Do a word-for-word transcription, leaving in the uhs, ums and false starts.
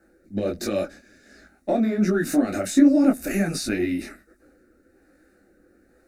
But uh, on the injury front, I've seen a lot of fans say